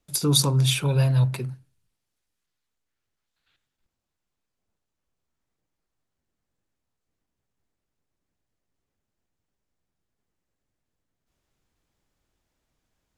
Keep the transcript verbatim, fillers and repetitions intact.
توصل للشغلانة وكده.